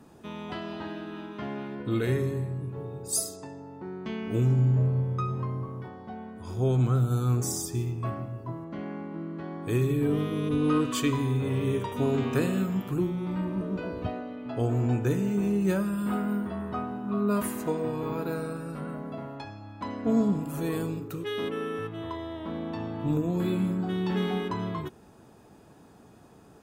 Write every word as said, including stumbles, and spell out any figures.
lês um romance, eu te contemplo, ondeia lá fora um vento muito